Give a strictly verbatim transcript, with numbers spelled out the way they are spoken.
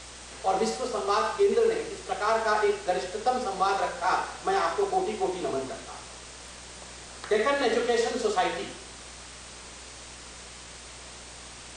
और विश्व संवाद केंद्र ने इस प्रकार का एक गरिष्ठतम संवाद रखा, मैं आपको कोटि कोटि नमन करता हूं। Deccan education society